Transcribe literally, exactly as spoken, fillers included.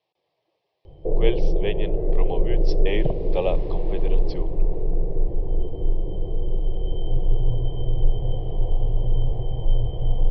Quels vegnan promovüts eir dalla Confederaziun.